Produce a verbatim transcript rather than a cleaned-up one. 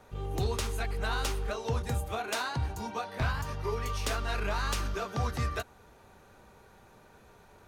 Вот из окна в колодец двора глубока кроличья нора доводит до...